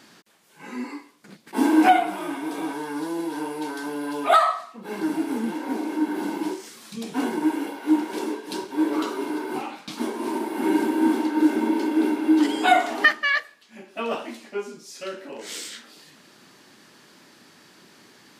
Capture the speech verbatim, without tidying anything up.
I like it because it circles.